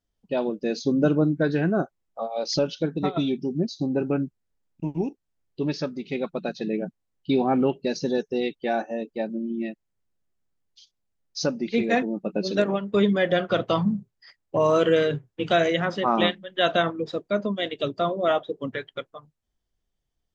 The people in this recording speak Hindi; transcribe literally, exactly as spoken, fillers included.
क्या बोलते हैं, सुंदरबन का जो है ना, सर्च करके देखो हाँ यूट्यूब में सुंदरबन टूर, तुम्हें सब दिखेगा, पता चलेगा कि वहाँ लोग कैसे रहते हैं, क्या है क्या नहीं है, सब ठीक दिखेगा, है, तुम्हें पता चलेगा। सुंदरवन को ही मैं डन करता हूँ। और निकल यहाँ से हाँ प्लान बन जाता है हम लोग सबका, तो मैं निकलता हूँ और आपसे कांटेक्ट करता हूँ।